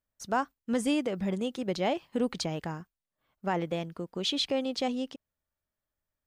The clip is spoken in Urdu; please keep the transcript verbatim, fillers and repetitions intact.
جذبہ مزید بڑھنے کی بجائے رک جائے گا۔ والدین کو کوشش کرنی چاہیے کہ